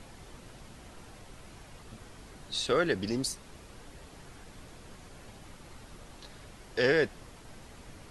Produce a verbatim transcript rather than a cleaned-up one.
Şöyle bilim, evet,